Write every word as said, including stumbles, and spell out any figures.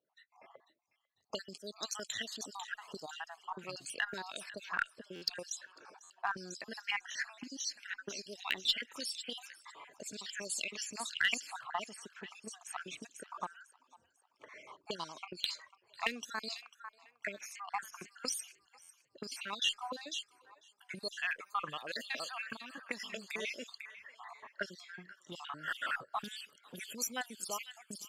Und so unsere Treffen und Treffen gerade, wo es immer öfter abbildet, ähm, immer mehr geschrieben, irgendwie so ein Chatsystem. Es macht es alles noch einfacher, dass die Kollegen es auch nicht mitbekommen. Ja, und irgendwann gab es den ersten Kuss im Fahrstuhl. Ja, immer mal, das ist ja, und das muss man sagen,